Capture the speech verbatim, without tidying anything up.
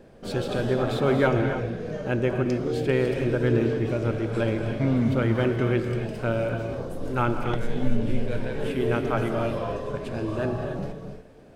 Sister, they were so young and they couldn't stay in the village because of the plague. Mm. So he went to his uh, Nanke, Sheena Thaliwal, and then